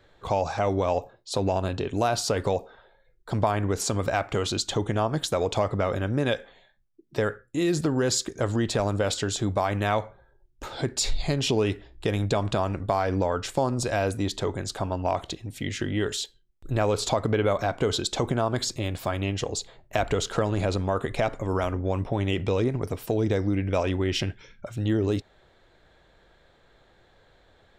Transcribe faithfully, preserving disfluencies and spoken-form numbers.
Recall how well Solana did last cycle, combined with some of Aptos's tokenomics that we'll talk about in a minute, there is the risk of retail investors who buy now potentially getting dumped on by large funds as these tokens come unlocked in future years. Now let's talk a bit about Aptos's tokenomics and financials. Aptos currently has a market cap of around one point eight billion dollars with a fully diluted valuation of nearly